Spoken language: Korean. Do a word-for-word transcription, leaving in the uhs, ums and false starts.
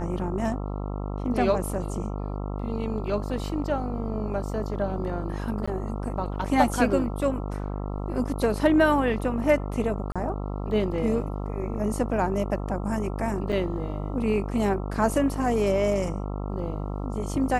이러면 심장 역, 마사지. 주님 여기서 심장 마사지라 하면, 하면 그, 막 그냥 지금 좀 그쵸 설명을 좀 해드려 볼까요? 네네. 그, 그 연습을 안 해봤다고 하니까. 네네. 우리 그냥 가슴 사이에 네. 이제 심장